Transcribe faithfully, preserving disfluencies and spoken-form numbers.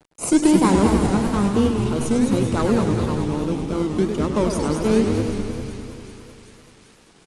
司機大佬行得快啲，頭先喺九龍塘和睦道跌咗部手機。